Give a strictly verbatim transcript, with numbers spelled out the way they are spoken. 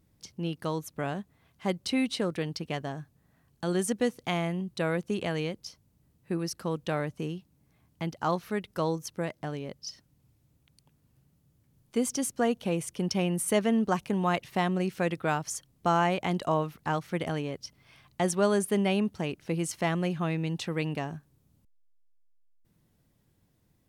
née Goldsborough, had two children together, Elizabeth Ann Dorothy Elliot, who was called Dorothy, and Alfred Goldsborough Elliot. This display case contains seven black and white family photographs by and of Alfred Elliot, as well as the nameplate for his family home in Taringa.